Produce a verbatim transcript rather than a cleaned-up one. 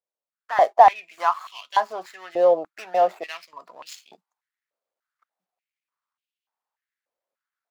待待遇比较好，但是其实我觉得我们并没有学到什么东西。